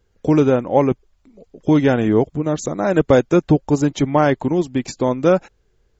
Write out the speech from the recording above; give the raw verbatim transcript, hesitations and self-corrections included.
qo'lidan olib qo'ygani yo'q bu narsani. Ayni paytda to'qqizinchi may kuni O'zbekistonda